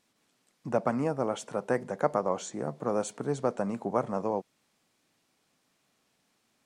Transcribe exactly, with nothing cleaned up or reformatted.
Depenia de l'estrateg de Capadòcia però després va tenir governador a Bulgària.